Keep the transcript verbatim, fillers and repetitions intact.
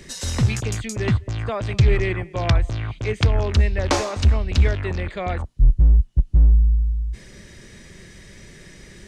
We can shoot the stars and get it in bars. It's all in the dust from the earth and the cars.